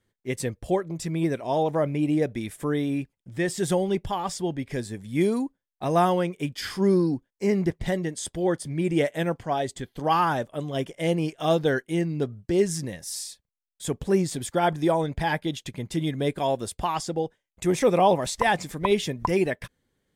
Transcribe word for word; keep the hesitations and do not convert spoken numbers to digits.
It's important to me that all of our media be free. This is only possible because of you allowing a true independent sports media enterprise to thrive unlike any other in the business. So please subscribe to the All In Package to continue to make all of this possible, to ensure that all of our stats, information, data,